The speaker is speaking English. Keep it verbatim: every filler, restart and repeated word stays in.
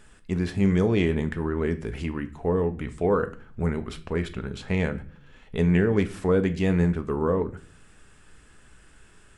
It is humiliating to relate that he recoiled before it when it was placed in his hand, and nearly fled again into the road.